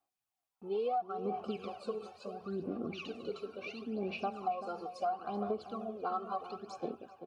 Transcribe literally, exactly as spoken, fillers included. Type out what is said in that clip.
Lea war Mitglied der Zucht zum Rüden und stiftete verschiedenen Schaffhauser Sozialeinrichtungen namhafte Beträge.